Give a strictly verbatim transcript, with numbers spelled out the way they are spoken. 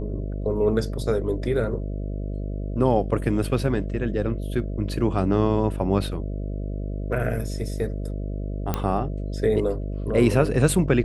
con una esposa de mentira, ¿no? No, porque no es esposa de mentira, él ya era un, ci- un cirujano famoso. Ah, sí, cierto. Ajá. Sí, no, no, E- Esa, no. esa es un película